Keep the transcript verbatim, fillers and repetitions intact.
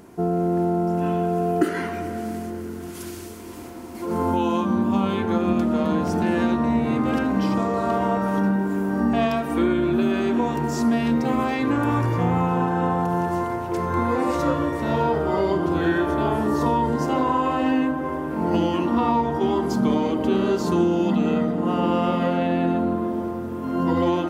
Gottes Sohn ein. Komm,